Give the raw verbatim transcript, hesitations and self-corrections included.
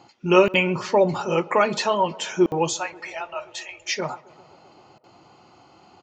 learning from her great-aunt who was a piano teacher.